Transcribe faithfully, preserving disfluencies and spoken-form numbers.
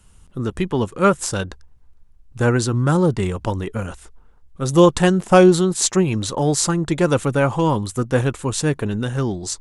And the people of earth said, There is a melody upon the earth, as though ten thousand streams all sang together for their homes that they had forsaken in the hills.